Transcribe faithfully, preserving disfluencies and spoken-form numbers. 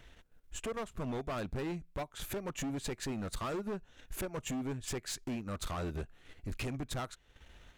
Støt os på MobilePay, boks femogtyve seks enogtredive, femogtyve seks enogtredive. Et kæmpe tak.